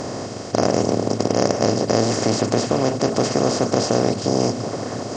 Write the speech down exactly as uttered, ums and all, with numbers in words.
É, é, é difícil, principalmente depois que você percebe que